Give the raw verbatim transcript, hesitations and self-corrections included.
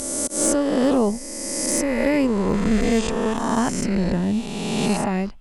So little. Very little. Inside.